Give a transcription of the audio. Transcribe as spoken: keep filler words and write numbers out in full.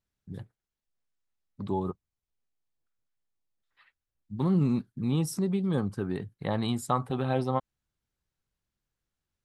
Bu doğru. Bunun niyesini bilmiyorum tabii. Yani insan tabii her zaman